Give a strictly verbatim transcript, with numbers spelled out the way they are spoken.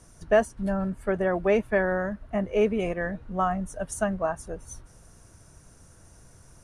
is best known for their Wayfarer and Aviator lines of sunglasses.